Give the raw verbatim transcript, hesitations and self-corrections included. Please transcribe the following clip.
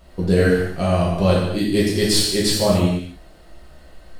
there. Uh, but it, it, it's it's funny.